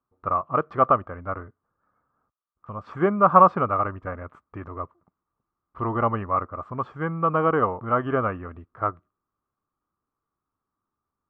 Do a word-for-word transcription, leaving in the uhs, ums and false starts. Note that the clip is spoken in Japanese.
ったら、あれ違ったみたいになる、その自然な話の流れみたいなやつっていうのが、プログラムにもあるから、その自然な流れを裏切らないようにか